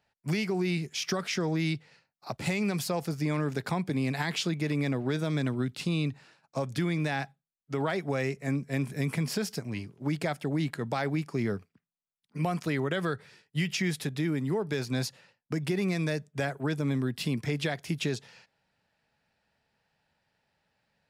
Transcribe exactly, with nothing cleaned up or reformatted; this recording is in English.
legally, structurally, uh, paying themselves as the owner of the company and actually getting in a rhythm and a routine of doing that the right way and, and, and consistently week after week or bi-weekly or monthly or whatever you choose to do in your business, but getting in that, that rhithm and routine. Payjack teaches